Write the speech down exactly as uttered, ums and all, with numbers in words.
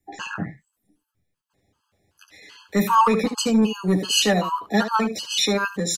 Before we continue with the show, I'd like to share this